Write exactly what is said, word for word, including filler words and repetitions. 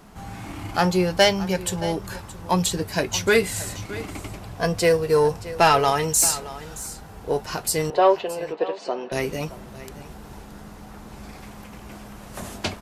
and you'll then be able to walk onto the coach roof and deal with your bow lines, or perhaps indulge in a little bit of sunbathing.